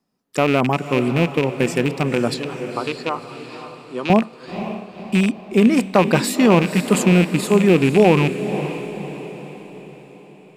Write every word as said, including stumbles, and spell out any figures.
Te habla Marco Binotto, especialista en relaciones de pareja y amor. Y en esta ocasión, esto es un episodio de bonus